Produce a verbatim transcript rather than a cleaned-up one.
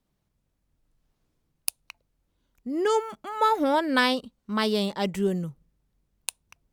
Num mmɔ ho nan ma yɛn aduro no.